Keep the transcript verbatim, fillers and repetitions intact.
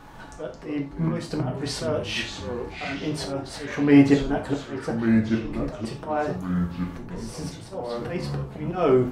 but the most amount of research um, into social media and that kind of thing is conducted by the businesses themselves. Facebook, we know